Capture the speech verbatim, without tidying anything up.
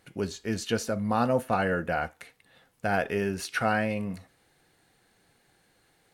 was is just a mono fire deck that is trying